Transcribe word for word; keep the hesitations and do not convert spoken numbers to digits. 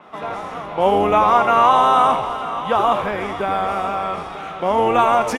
مولانا يا حيدر مولا